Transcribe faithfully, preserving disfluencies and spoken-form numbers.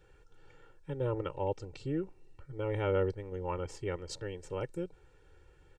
And now I'm going to Alt and Q. And now we have everything we want to see on the screen selected.